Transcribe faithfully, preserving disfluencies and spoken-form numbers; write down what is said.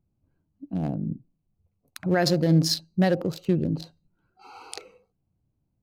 um, residents, medical students.